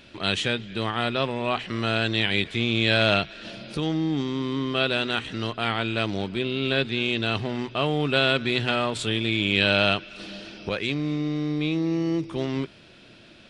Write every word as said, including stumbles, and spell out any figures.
أشد على الرحمن عتيا ثم لنحن أعلم بالذين هم أولى بها صليا وإن منكم